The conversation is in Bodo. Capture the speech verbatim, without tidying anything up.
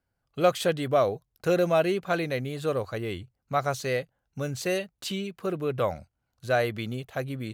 लक्षद्वीपआव धोरोमारि फालिनायनि जर'खायै माखासे मोनसे थि फोरबो दं जाय बेनि थागिबि